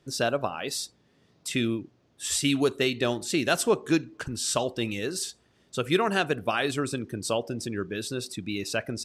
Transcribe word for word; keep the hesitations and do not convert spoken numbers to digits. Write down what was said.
set of eyes to see what they don't see. That's what good consulting is. So if you don't have advisors and consultants in your business to be a second